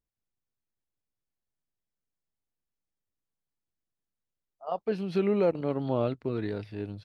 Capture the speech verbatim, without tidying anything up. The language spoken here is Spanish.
Ah, pues un celular normal podría ser un